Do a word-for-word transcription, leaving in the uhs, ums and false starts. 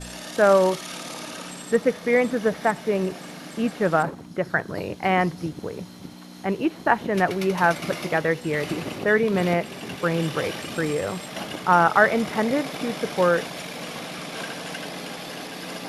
So this experience is affecting each of us differently and deeply. And each session that we have put together here, these thirty minute brain breaks for you, uh, are intended to support